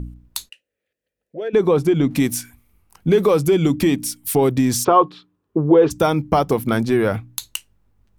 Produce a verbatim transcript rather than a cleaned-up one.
Where Lagos dey locate? Lagos dey locate for the southwestern part of Nigeria.